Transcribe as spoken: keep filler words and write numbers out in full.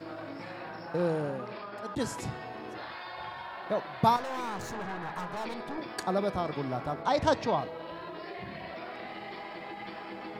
ቅድስት ያው ባሏ ስለሆነ አጋንንቱ ቀለበት አድርጎላታል። አይታችኋል።